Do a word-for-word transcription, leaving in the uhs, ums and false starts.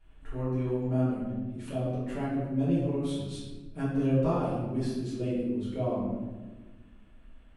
Toward the old manor he found the track of many horses, and thereby he wist his lady was gone.